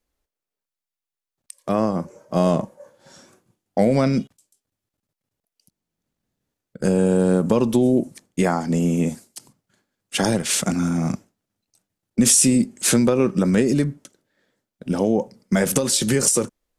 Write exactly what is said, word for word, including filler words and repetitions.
اه اه عموما آه برضو يعني مش عارف انا، نفسي فين بالور لما يقلب اللي هو ما يفضلش بيخسر